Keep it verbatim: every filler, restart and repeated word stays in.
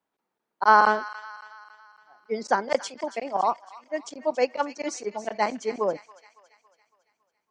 啊，願神咧賜福俾我，亦都賜福俾今朝侍奉嘅弟兄姊妹。